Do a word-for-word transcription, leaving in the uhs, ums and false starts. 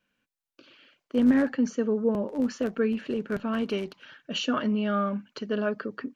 The American Civil War also briefly provided a shot in the arm to the local